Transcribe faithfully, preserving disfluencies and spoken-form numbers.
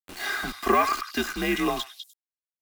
Prachtig Nederlands.